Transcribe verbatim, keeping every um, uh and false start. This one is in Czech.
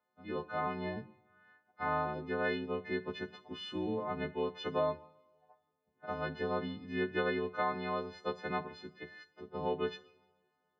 dílkárně a dělají velký počet kusů, anebo třeba dělají, dělají lokálně, ale zase ta cena prostě těch, toho oblečení